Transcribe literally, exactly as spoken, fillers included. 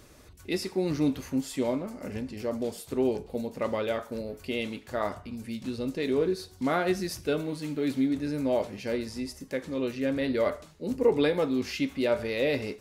Esse conjunto funciona, a gente já mostrou como trabalhar com o Q M K em vídeos anteriores, mas estamos em dois mil e dezenove, já existe tecnologia melhor. Um problema do chip A V R